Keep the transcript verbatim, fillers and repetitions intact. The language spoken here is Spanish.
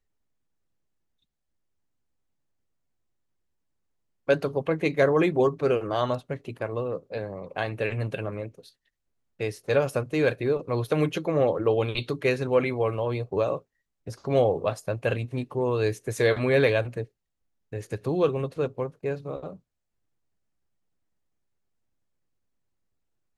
Me tocó practicar voleibol, pero nada más practicarlo eh, a entrar en entrenamientos. Este, era bastante divertido. Me gusta mucho como lo bonito que es el voleibol, ¿no? Bien jugado. Es como bastante rítmico, este, se ve muy elegante. Este, ¿tú algún otro deporte que has jugado?